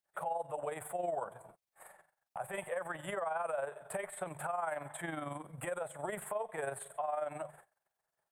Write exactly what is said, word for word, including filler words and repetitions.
called The Way Forward. I think every year I ought to take some time to get us refocused on